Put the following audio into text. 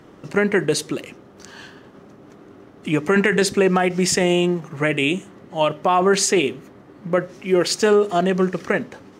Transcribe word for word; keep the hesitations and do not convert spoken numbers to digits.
printer display. Your printer display might be saying ready or power save, but you're still unable to print.